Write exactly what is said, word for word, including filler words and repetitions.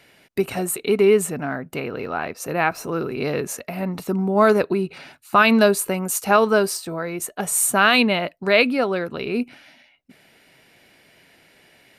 because it is in our daily lives. It absolutely is. And the more that we find those things, tell those stories, assign it regularly,